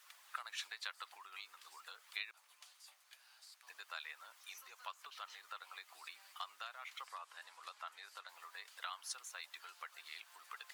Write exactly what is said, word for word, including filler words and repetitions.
കണക്ഷന്റെ ചട്ടക്കൂടുകളിൽ നിന്നുകൊണ്ട് എഴുപത്തിന്റെ തലേന്ന് ഇന്ത്യ പത്ത് തണ്ണീർത്തടങ്ങളെ കൂടി അന്താരാഷ്ട്ര പ്രാധാന്യമുള്ള തണ്ണീർത്തടങ്ങളുടെ റാംസർ സൈറ്റുകൾ പട്ടികയിൽ ഉൾപ്പെടുത്തി.